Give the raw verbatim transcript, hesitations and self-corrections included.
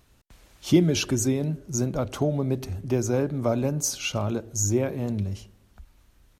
Chemisch gesehen sind Atome mit derselben Valenzschale sehr ähnlich.